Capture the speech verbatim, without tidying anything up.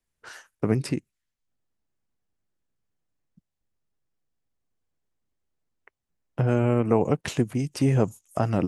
طب انتي. آه لو اكل بيتي هبقى انا